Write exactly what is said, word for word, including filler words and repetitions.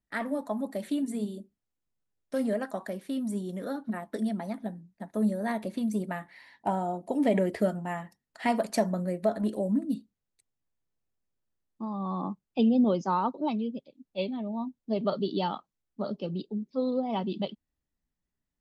À đúng rồi, có một cái phim gì, tôi nhớ là có cái phim gì nữa mà tự nhiên mà nhắc làm làm tôi nhớ ra cái phim gì mà ờ, cũng về đời thường mà hai vợ chồng mà người vợ bị ốm ấy nhỉ. Ờ, hình như nổi gió cũng là như thế, thế mà đúng không? Người vợ bị ờ, vợ kiểu bị ung thư hay là bị bệnh